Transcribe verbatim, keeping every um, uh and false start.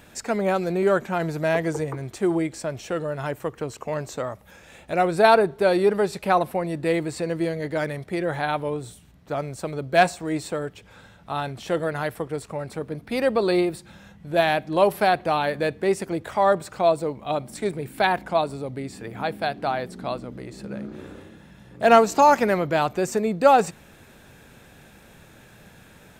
It's coming out in the New York Times Magazine in two weeks on sugar and high fructose corn syrup. And I was out at the uh, University of California, Davis, interviewing a guy named Peter Havo, who's done some of the best research on sugar and high fructose corn syrup. And Peter believes that low-fat diet, that basically carbs cause, uh, excuse me, fat causes obesity. High-fat diets cause obesity. And I was talking to him about this, and he does.